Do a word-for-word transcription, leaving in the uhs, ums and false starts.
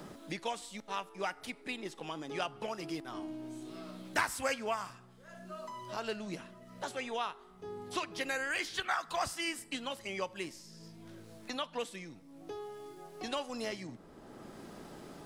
Because you have you are keeping his commandment. You are born again now. That's where you are. Hallelujah. That's where you are. So generational curses is not in your place. It's not close to you. It's not even near you.